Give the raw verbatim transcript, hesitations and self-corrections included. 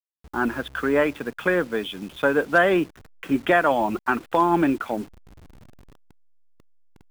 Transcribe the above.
and has created a clear vision so that they can get on and farm in confidence